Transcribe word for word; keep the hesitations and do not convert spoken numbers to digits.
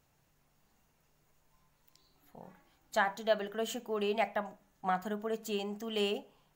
four, চারটি double crochet করে একটা মাথার উপরে চেন তুলে